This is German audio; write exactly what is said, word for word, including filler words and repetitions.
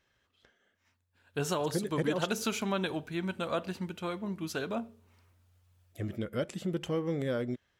Das ist auch das super weird. Hattest du schon mal eine O P mit einer örtlichen Betäubung, du selber? Ja, mit einer örtlichen Betäubung ja eigentlich